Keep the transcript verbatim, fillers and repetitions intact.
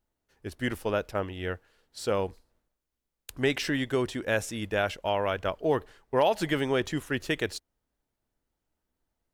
It's beautiful that time of year. So make sure you go to S E R I dot org. We're also giving away two free tickets